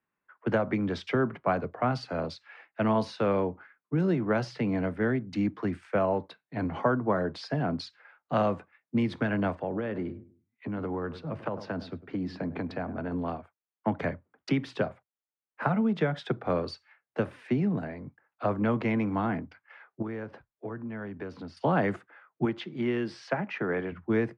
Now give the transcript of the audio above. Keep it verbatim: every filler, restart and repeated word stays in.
without being disturbed by the process, and also really resting in a very deeply felt and hardwired sense of needs met enough already. In other words, a felt sense of peace and contentment and love. Okay, deep stuff. How do we juxtapose the feeling of no gaining mind with ordinary business life, which is saturated with